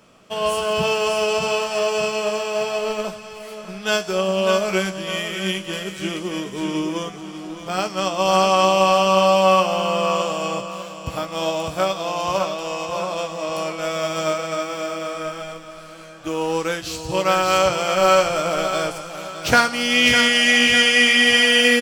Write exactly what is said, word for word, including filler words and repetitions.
نداره دیگه جون پناه پناه عالم دورش پر از کمین